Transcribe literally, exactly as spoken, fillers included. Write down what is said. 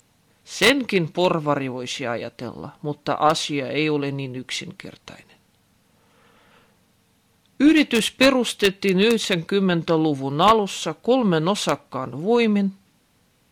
Senkin porvari voisi ajatella, mutta asia ei ole niin yksinkertainen. Yritys perustettiin yhdeksänkymmentäluvun alussa kolmen osakkaan voimin